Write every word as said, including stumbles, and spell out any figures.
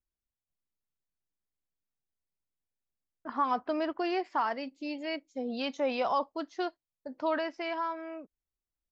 हाँ, तो मेरे को ये सारी चीजें चाहिए चाहिए, और कुछ थोड़े से हम